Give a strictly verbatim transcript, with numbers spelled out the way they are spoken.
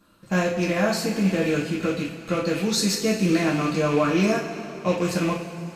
Θα επηρεάσει την περιοχή πρωτευούσης και τη Νέα Νότια Ουαλία, όπου η θερμοκρασία